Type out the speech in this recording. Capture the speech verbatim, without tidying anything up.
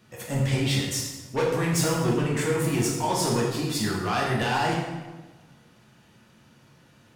And patience. What brings home the winning trophy is also what keeps your ride or die